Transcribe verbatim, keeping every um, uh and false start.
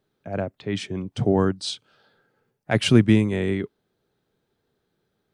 adaptation towards actually being a